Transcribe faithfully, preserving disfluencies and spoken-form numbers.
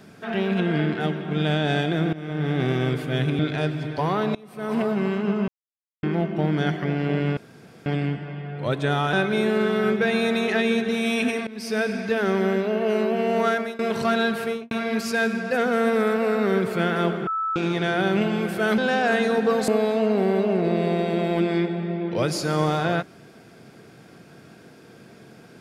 أغلالا فهي الأذقان فهم مقمحون وجعل من بين أيديهم سدا ومن خلفهم سدا فأغشيناهم فهم لا يبصرون وسواء